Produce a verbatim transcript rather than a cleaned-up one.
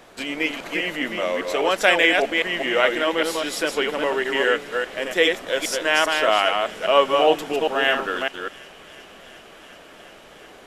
You need preview mode. So once I enable preview, I can almost just simply come over here and take a snapshot of multiple parameters.